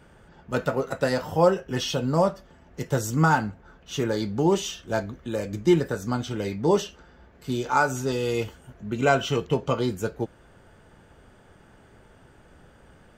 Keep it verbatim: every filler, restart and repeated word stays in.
ואתה יכול לשנות את הזמן של הייבוש, להגדיל את הזמן של הייבוש, כי אז בגלל שאותו פריט זקוק